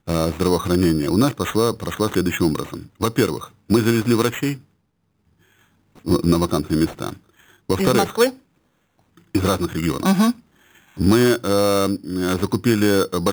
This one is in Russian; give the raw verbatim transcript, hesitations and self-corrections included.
э, здравоохранения у нас пошла, прошла следующим образом. Во-первых, мы завезли врачей на вакантные места. Во-вторых, из Москвы? Из разных регионов. Угу. Мы э, закупили